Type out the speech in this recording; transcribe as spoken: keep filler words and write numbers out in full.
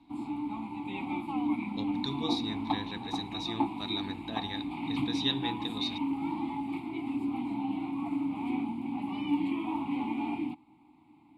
Obtuvo siempre representación parlamentaria, especialmente en los